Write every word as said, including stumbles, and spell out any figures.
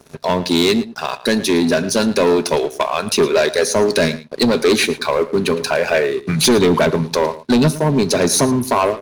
案件嚇，跟住引申到逃犯條例嘅修訂，因為俾全球嘅觀眾睇係唔需要了解咁多。另一方面就係深化咯，